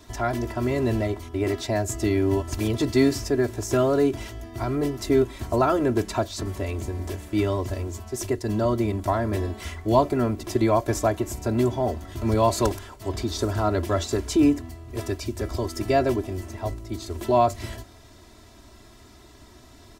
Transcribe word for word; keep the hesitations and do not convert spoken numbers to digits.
time to come in and they, they get a chance to, to be introduced to the facility. I'm into allowing them to touch some things and to feel things, just get to know the environment and welcome them to the office like it's a new home. And we also will teach them how to brush their teeth. If their teeth are close together, we can help teach them floss.